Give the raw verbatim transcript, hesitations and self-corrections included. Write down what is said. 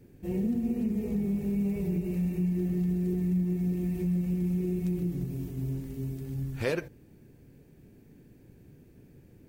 Her